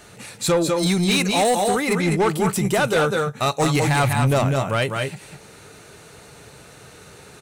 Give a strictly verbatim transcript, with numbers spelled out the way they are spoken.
So, so you, need you need all, all three, three to be working, to be working together, together uh, or, you, or have you have none, none right? right?